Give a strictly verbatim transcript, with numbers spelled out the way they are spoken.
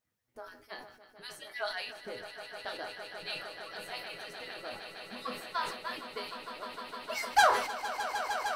そうなんか、娘は言って、なんか、英語とか解決してるから、もう伝わらないって。やった